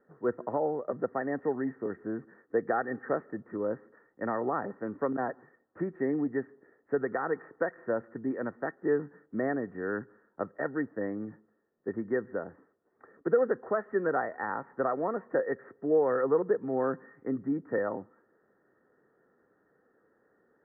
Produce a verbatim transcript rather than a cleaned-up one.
with all of the financial resources that God entrusted to us in our life. And from that teaching, we just said that God expects us to be an effective manager of everything that he gives us. But there was a question that I asked that I want us to explore a little bit more in detail.